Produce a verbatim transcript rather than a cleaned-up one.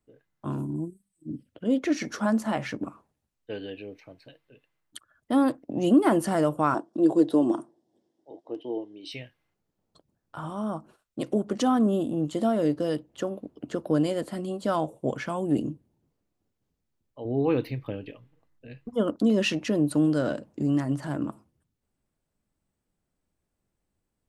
对，嗯，所以这是川菜是吗？对对，就是川菜。对，像云南菜的话，你会做吗？我会做米线。哦，你我不知道你你知道有一个中国就国内的餐厅叫火烧云，哦我我有听朋友讲过。对，那个那个是正宗的云南菜吗？